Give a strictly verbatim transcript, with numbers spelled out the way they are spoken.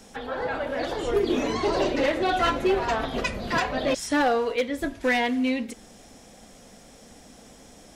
There's no tortilla. So it is a brand new day.